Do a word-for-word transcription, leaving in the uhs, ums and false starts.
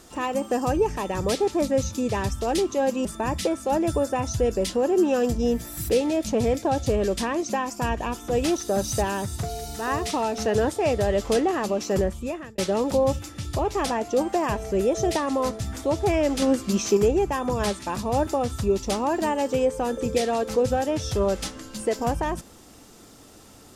تعرفه‌های خدمات پزشکی در سال جاری نسبت به سال گذشته به طور میانگین بین چهل تا چهل و پنج درصد افزایش داشته است و کارشناس اداره کل هواشناسی همدان گفت با توجه به افزایش دما، صبح امروز بیشینه دما از بهار با سی و چهار درجه سانتیگراد گزارش شد. سپاس از